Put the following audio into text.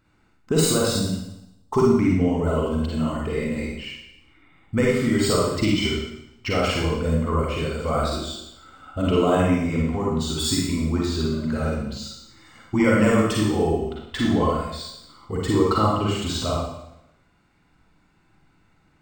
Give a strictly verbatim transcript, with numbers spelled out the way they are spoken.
This lesson couldn't be more relevant in our day and age. Make for yourself a teacher, Joshua ben Parachia advises, underlining the importance of seeking wisdom and guidance. We are never too old, too wise, or too accomplished to stop.